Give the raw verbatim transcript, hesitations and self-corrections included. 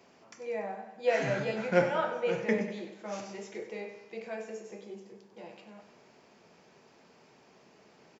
Yeah, yeah, yeah, yeah. You cannot make the leap from descriptive because this is a case too. Yeah, I cannot.